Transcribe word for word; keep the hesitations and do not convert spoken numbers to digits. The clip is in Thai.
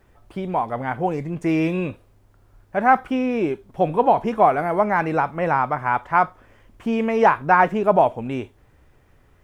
พี่เหมาะกับงานพวกนี้จริงๆแล้วถ้าพี่ผมก็บอกพี่ก่อนแล้วไงว่างานนี้รับไม่รับอะครับถ้าพี่ไม่อยากได้พี่ก็บอกผมดิ